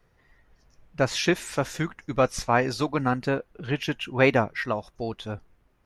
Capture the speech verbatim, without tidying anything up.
Das Schiff verfügt über zwei sogenannte Rigid-Raider-Schlauchboote.